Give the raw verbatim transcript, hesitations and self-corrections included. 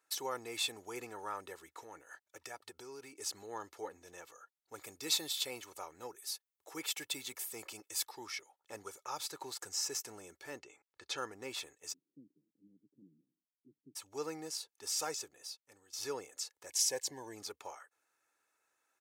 To our nation waiting around every corner, adaptability is more important than ever. When conditions change without notice, quick strategic thinking is crucial. And with obstacles consistently impending, determination is it's willingness, decisiveness, and resilience that sets Marines apart.